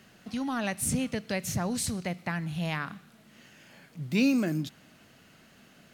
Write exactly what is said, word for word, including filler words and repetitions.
Jumalat seetõttu, et sa usud, et ta on hea. Demons